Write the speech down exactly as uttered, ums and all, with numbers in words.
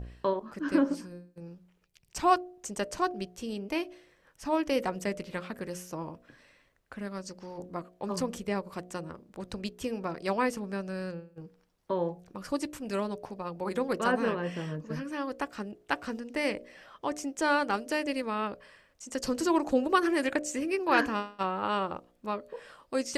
어. 그때 무슨 첫 진짜 첫 미팅인데 서울대 남자애들이랑 하기로 했어. 그래가지고 막 엄청 어. 기대하고 갔잖아. 보통 미팅 막 영화에서 보면은 어. 막 소지품 늘어놓고 막 뭐 이런 거 있잖아. 맞아, 맞아, 맞아. 그거 상상하고 딱, 간, 딱 갔는데 어 진짜 남자애들이 막 진짜 전투적으로 공부만 하는 애들 같이 생긴 거야 다. 막 어 진짜